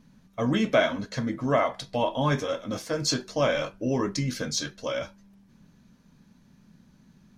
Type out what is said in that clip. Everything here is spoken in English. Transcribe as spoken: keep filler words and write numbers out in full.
A rebound can be grabbed by either an offensive player or a defensive player.